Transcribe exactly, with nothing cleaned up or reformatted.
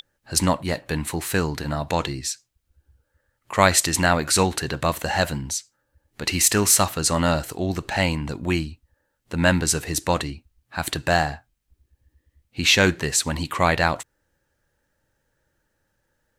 has not yet been fulfilled in our bodies. Christ is now exalted above the heavens, but he still suffers on earth all the pain that we, the members of his body, have to bear. He showed this when he cried out,